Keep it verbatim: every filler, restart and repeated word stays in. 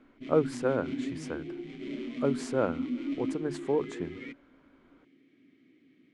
"Oh, sir," she said. "Oh, sir, what a misfortune!"